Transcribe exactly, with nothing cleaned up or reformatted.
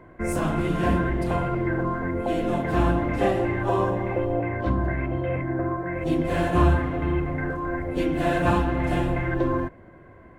Sarmiento y lo canteo, impera, imperante.